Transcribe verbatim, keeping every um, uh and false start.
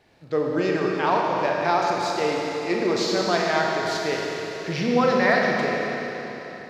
the reader out of that passive state into a semi-active state, because you want an agitator.